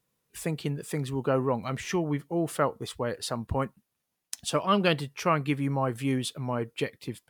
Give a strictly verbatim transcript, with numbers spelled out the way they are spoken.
thinking that things will go wrong. I'm sure we've all felt this way at some point. So I'm going to try and give you my views and my objective